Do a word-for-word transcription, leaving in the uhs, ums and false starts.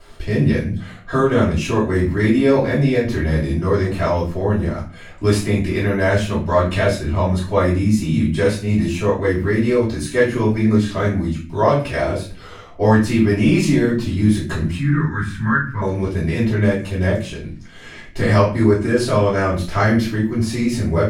Opinion, heard on the shortwave radio and the internet in Northern California. Listening to international broadcast at home is quite easy. You just need a shortwave radio with a schedule of English language broadcast, or it's even easier to use a computer or smartphone with an internet connection. To help you with this, I'll announce times, frequencies, and web